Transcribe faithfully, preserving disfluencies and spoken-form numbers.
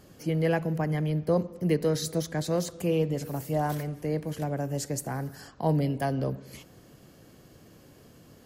y el acompañamiento de todos estos casos que desgraciadamente pues la verdad es que están aumentando.